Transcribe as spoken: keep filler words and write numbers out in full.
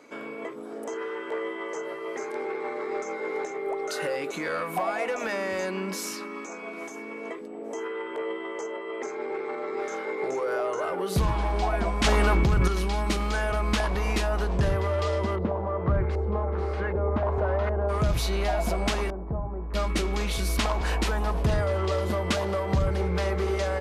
Take your vitamins. Well, I was on my way to meet up with this woman that I met the other day. While I was on my break to smoke a cigarettes, I hit her up, she had some weed and told me come through, we should smoke. Bring a pair of lows, don't bring no money, baby, I